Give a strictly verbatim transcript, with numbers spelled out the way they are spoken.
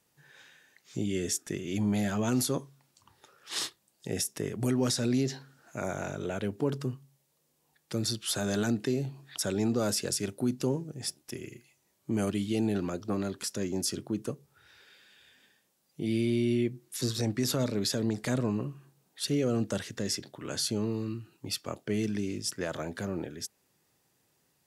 y, este, y me avanzo, este, vuelvo a salir al aeropuerto. Entonces, pues adelante, saliendo hacia Circuito, este, me orillé en el McDonald's que está ahí en Circuito. Y pues empiezo a revisar mi carro, ¿no? Se llevaron tarjeta de circulación, mis papeles, le arrancaron el...